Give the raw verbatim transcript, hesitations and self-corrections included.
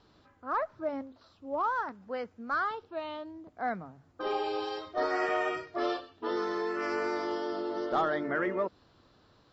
Our friend Swan. With my friend Irma. Starring Mary Wilson.